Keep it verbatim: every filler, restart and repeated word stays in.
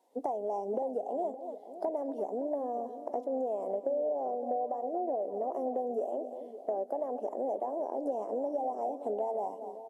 Toàn làm đơn giản à. Có năm thì ảnh ở trong nhà này cứ mua bánh rồi nấu ăn đơn giản. Rồi có năm thì ảnh lại đón ở nhà ảnh ở Gia Lai á. Thành ra là